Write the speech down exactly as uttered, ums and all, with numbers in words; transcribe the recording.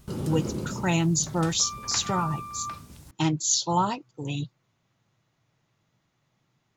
with transverse stripes and slightly